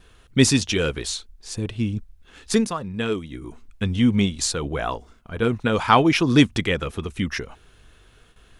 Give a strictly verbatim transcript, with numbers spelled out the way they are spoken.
"Missus Jervis," said he, "since I know you, and you me so well, I don't know how we shall live together for the future."